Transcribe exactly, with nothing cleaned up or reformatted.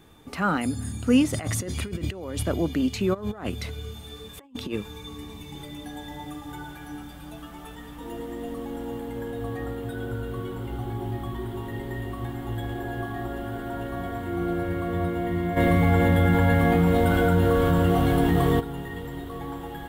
Time, please exit through the doors that will be to your right. Thank you.